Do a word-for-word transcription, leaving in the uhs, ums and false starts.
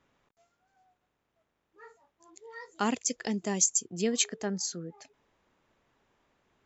артик энд асти девочка танцует